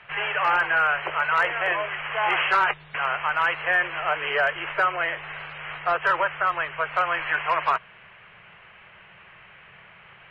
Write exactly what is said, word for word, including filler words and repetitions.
Speed on uh, on I ten. He's shot uh, on I ten on the uh, eastbound lane. Uh, sir, westbound lane. Westbound lane is your Tonopah.